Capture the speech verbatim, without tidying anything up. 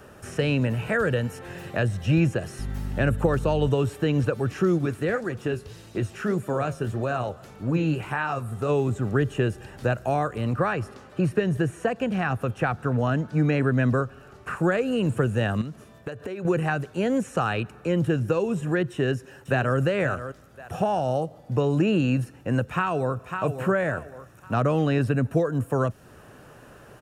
same inheritance as Jesus. And of course, all of those things that were true with their riches is true for us as well. We have those riches that are in Christ. He spends the second half of chapter one, you may remember, praying for them that they would have insight into those riches that are there. Paul believes in the power of prayer. Not only is it important for a